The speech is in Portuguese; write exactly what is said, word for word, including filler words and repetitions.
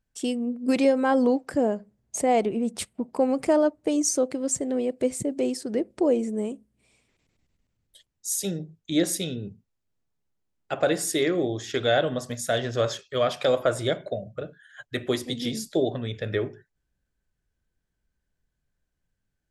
Que guria maluca. Sério. E, tipo, como que ela pensou que você não ia perceber isso depois, né? Sim, e assim, apareceu, chegaram umas mensagens, eu acho, eu acho que ela fazia a compra, depois pedia Uhum. estorno, entendeu?